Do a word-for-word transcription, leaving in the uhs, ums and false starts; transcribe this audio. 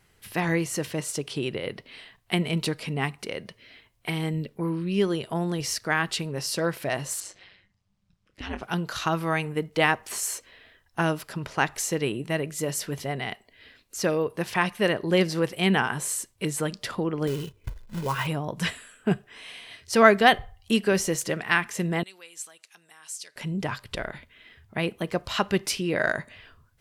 very sophisticated and interconnected. And we're really only scratching the surface, kind of uncovering the depths of complexity that exists within it. So the fact that it lives within us is like totally wild. So our gut ecosystem acts in many ways like a master conductor, right? Like a puppeteer